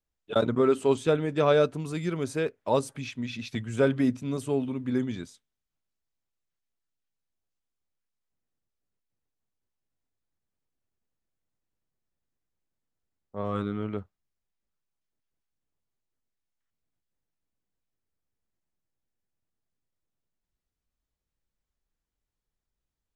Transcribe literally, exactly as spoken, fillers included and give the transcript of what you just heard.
Yani böyle sosyal medya hayatımıza girmese az pişmiş işte güzel bir etin nasıl olduğunu bilemeyeceğiz. Aynen öyle.